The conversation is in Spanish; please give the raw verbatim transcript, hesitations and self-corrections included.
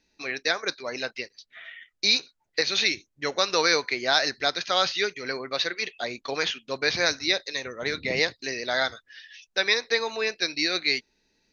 morir de hambre, tú ahí la tienes. Y eso sí, yo cuando veo que ya el plato está vacío, yo le vuelvo a servir. Ahí come sus dos veces al día en el horario que a ella le dé la gana. También tengo muy entendido que